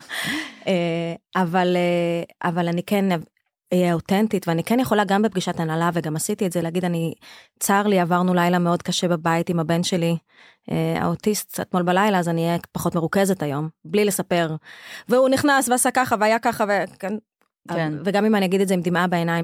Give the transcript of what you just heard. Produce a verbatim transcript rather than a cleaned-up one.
אבל, אבל אני כן אהיה אותנטית, ואני כן יכולה גם בפגישת הנהלה, וגם עשיתי את זה, להגיד, אני, צר לי, עברנו לילה מאוד קשה בבית עם הבן שלי, האוטיסט, אתמול בלילה, אז אני אהיה פחות מרוכזת היום, בלי לספר, והוא נכנס ועשה ככה, והיה ככה, וכן, כן. וגם אם אני אגיד את זה עם דמעה בעיניים,